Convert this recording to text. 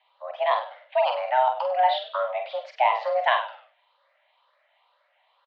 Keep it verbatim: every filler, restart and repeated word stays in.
我天啊，歡迎嚟到 English on Repeat 嘅新一集。